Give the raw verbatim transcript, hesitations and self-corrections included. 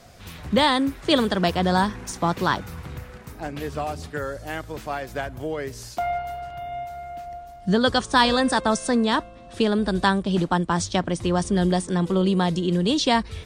Dan film terbaik adalah Spotlight. And this Oscar amplifies that voice. The Look of Silence atau Senyap, film tentang kehidupan pasca peristiwa seribu sembilan ratus enam puluh lima di Indonesia,